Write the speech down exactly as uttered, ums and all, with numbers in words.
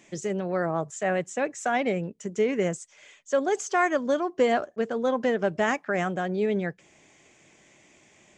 in the world. So it's so exciting to do this. So let's start a little bit with a little bit of a background on you and your